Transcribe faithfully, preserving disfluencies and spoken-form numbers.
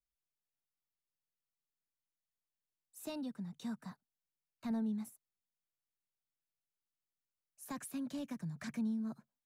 戦力の強化頼みます。作戦計画の確認を